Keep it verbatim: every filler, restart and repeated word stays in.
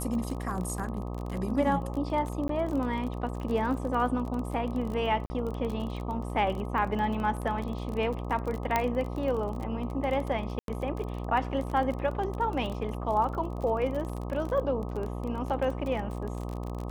significado, sabe? É bem bonito. Geralmente é assim mesmo, né? Tipo, as crianças, elas não conseguem ver aquilo que a gente consegue, sabe? Na animação, a gente vê o que tá por trás daquilo. É muito interessante. Eles sempre, eu acho que eles fazem propositalmente. Eles colocam coisas pros adultos e não só pras crianças.